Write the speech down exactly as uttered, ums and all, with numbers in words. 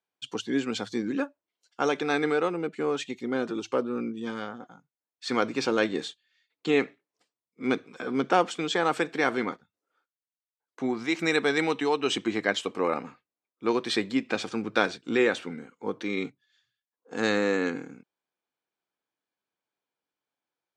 υποστηρίζουμε σε αυτή τη δουλειά, αλλά και να ενημερώνουμε πιο συγκεκριμένα τέλος πάντων για σημαντικές αλλαγές. Και με, μετά στην ουσία αναφέρει τρία βήματα που δείχνει, ρε παιδί μου, ότι όντως υπήρχε κάτι στο πρόγραμμα λόγω της εγκύτητας αυτών που τάζει. Λέει, ας πούμε, ότι ε,